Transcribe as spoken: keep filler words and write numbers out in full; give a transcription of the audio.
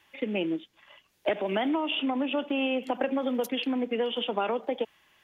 έξι μήνες. Επομένως, νομίζω ότι θα πρέπει να το εντοπίσουμε με τη δέουσα σοβαρότητα και